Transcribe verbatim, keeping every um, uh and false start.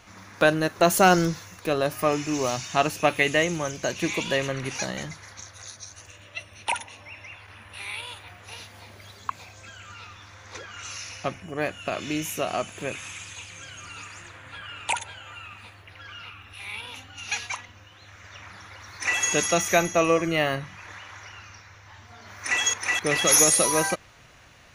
penetasan ke level dua harus pakai diamond, tak cukup diamond kita ya. Upgrade, tak bisa upgrade. Tetaskan telurnya. Gosok, gosok, gosok.